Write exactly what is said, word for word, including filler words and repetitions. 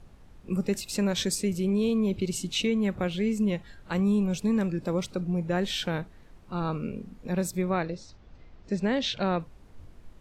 вот эти все наши соединения, пересечения по жизни, они нужны нам для того, чтобы мы дальше эм, развивались. Ты знаешь, э,